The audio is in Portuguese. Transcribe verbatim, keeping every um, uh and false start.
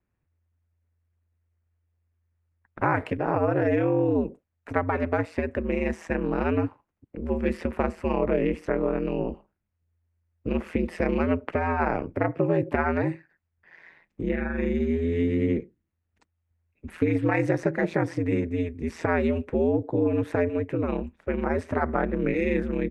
Ah, que da hora. Eu trabalhei bastante também essa semana. Eu vou ver se eu faço uma hora extra agora no, no fim de semana pra, pra aproveitar, né? E aí fiz mais essa questão assim de, de, de sair um pouco. Eu não saí muito, não. Foi mais trabalho mesmo.